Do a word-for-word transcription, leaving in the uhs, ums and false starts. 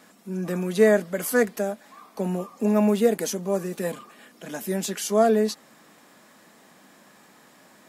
de muller perfecta como unha muller que só pode ter relacións sexuales